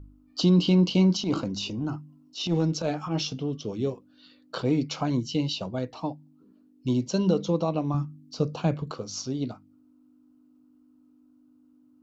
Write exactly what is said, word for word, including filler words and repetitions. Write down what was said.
今天天气很晴朗，气温在二十度左右，可以穿一件小外套。你真的做到了吗？这太不可思议了。